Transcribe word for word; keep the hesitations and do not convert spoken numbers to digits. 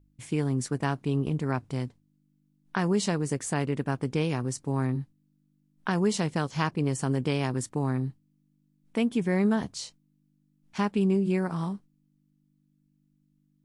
feelings without being interrupted. I wish I was excited about the day I was born. I wish I felt happiness on the day I was born. Thank you very much. Happy New Year all.